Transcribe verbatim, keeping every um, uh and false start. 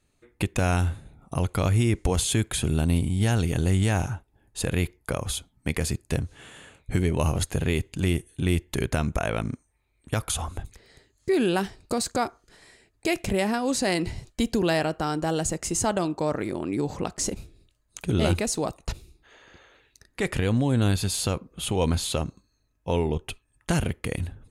Tää alkaa hiipua syksyllä, niin jäljelle jää se rikkaus, mikä sitten hyvin vahvasti liittyy tämän päivän jaksoomme. Kyllä, koska kekriähän usein tituleerataan tällaiseksi sadonkorjuun juhlaksi, Kyllä. eikä suotta. Kekri on muinaisessa Suomessa ollut tärkein